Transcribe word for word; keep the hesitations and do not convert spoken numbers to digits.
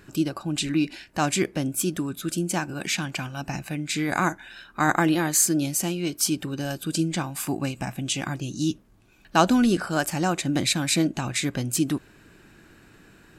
低的控制率导致本季度租金价格上涨了 百分之二， 而二零二四年三月季度的租金涨幅为 百分之二点一。 劳动力和材料成本上升导致本季度